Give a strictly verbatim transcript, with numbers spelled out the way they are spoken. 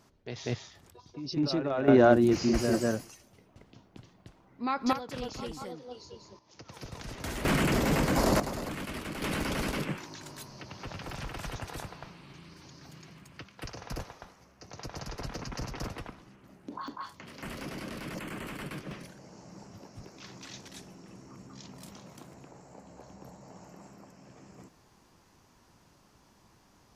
पीछे गाड़ी यार ये पीछे इधर मार्क द लोकेशन